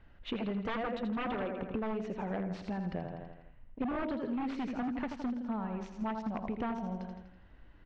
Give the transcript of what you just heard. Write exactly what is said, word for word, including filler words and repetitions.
She had endeavoured to moderate the blaze of her own splendour, in order that Lucy's unaccustomed eyes might not be dazzled.